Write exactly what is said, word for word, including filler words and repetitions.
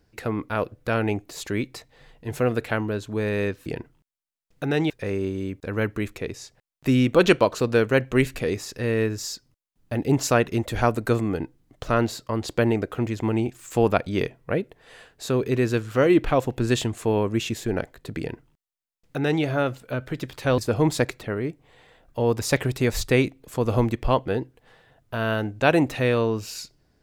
come out Downing Street in front of the cameras with Ian. And then you have a, a red briefcase. The budget box, or the red briefcase, is an insight into how the government plans on spending the country's money for that year, right? So it is a very powerful position for Rishi Sunak to be in. And then you have uh, Priti Patel, the Home Secretary, or the Secretary of State for the Home Department. And that entails